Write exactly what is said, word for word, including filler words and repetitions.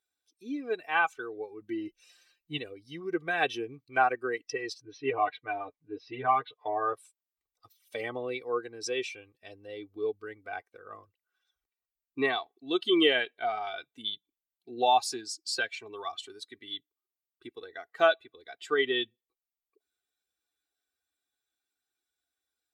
even after what would be, you know, you would imagine not a great taste in the Seahawks' mouth. The Seahawks are a, a family organization, and they will bring back their own. Now, looking at uh, the losses section on the roster, this could be people that got cut, people that got traded.